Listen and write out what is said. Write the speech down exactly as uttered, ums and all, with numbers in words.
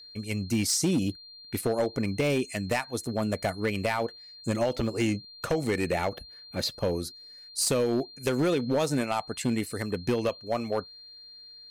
in D C before opening day, and that was the one that got rained out, and then ultimately COVIDed out, I suppose. So there really wasn't an opportunity for him to build up one more